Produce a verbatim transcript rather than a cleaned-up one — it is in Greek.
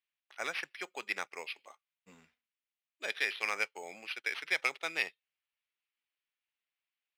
αλλά σε πιο κοντινά πρόσωπα. Mm. Ναι, ξέρεις, στον αδερφό μου, σε, σε τρία πράγματα ναι.